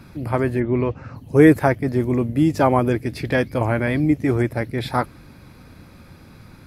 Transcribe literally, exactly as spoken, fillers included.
ভাবে যেগুলো হয়ে থাকে, যেগুলো বীজ আমাদেরকে ছিটাইতে হয় না, এমনিতে হয়ে থাকে, শাক